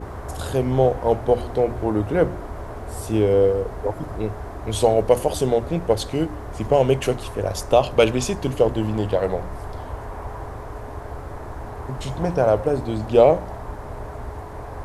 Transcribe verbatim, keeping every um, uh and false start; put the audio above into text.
extrêmement important pour le club. C'est, euh, en fait, on, on s'en rend pas forcément compte parce que c'est pas un mec, tu vois, qui fait la star. Bah, je vais essayer de te le faire deviner carrément. Faut que tu te mettes à la place de ce gars.